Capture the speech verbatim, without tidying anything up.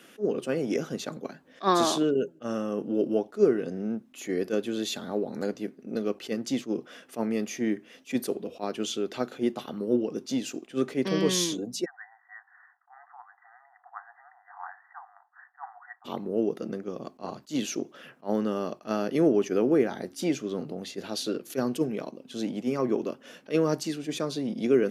跟我的专业也很相关，只嗯。是，呃，我我个人觉得就是想要往那个地那个偏技术方面去去走的话，就是它可以打磨我的技术，就是可以通过实嗯。践打磨我的那个啊、技术，然后呢，呃，因为我觉得未来技术这种东西它是非常重要的，就是一定要有的，因为它技术就像是一个人。